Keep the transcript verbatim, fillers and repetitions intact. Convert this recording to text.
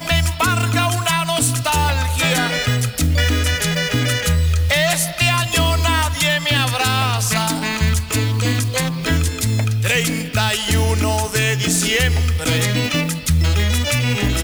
Me embarga una nostalgia. Este año nadie me abraza. treinta y uno de diciembre.